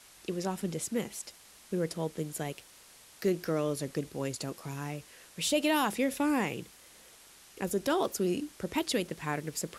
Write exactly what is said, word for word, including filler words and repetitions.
it was often dismissed. We were told things like, good girls or good boys don't cry, or shake it off, you're fine. As adults, we perpetuate the pattern of suppressing